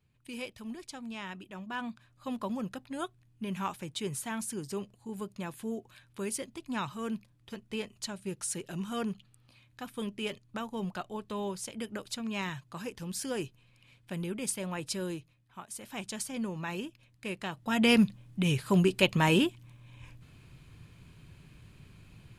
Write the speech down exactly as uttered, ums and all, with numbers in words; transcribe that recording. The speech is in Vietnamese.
Vì hệ thống nước trong nhà bị đóng băng, không có nguồn cấp nước, nên họ phải chuyển sang sử dụng khu vực nhà phụ với diện tích nhỏ hơn, thuận tiện cho việc sưởi ấm hơn. Các phương tiện, bao gồm cả ô tô, sẽ được đậu trong nhà có hệ thống sưởi. Và nếu để xe ngoài trời, họ sẽ phải cho xe nổ máy, kể cả qua đêm, để không bị kẹt máy.